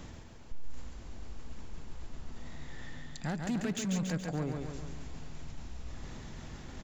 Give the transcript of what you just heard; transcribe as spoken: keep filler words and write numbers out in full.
А ты почему такой?